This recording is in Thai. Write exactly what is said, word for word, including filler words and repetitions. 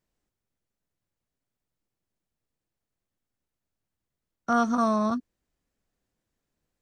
อ๋อฮะ